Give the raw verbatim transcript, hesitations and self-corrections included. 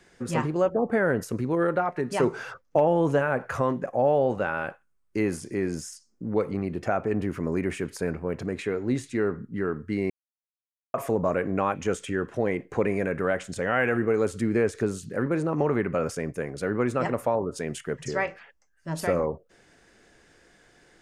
Some yeah. people have no parents. Some people are adopted. Yeah. So all that, com- all that is is what you need to tap into from a leadership standpoint to make sure at least you're you're being thoughtful about it, and not just, to your point, putting in a direction saying, all right, everybody, let's do this, because everybody's not motivated by the same things. Everybody's not yep. going to follow the same script That's here. Right. That's so, right.